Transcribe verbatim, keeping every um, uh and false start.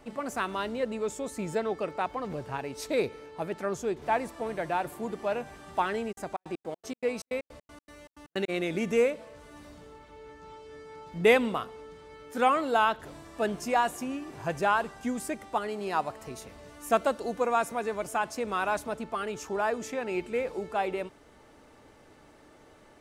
એ પણ સામાન્ય દિવસો સિઝનો કરતાં પણ વધારે છે. હવે ત્રણસો એકતાલીસ પોઈન્ટ અઢાર ફૂટ પર પાણીની સપાટી પહોંચી ગઈ છે અને એને લીધે ડેમમાં ત્રણ લાખ પંચ્યાસી હજાર ક્યુસેક પાણીની આવક થઈ છે. સતત ઉપરવાસમાં જે વરસાદ છે, મહારાષ્ટ્રમાંથી પાણી છોડાયું છે અને એટલે ઉકાઈ ડેમ